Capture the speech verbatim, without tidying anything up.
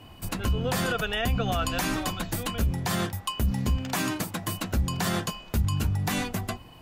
There's a little bit of an angle on this, so I'm assuming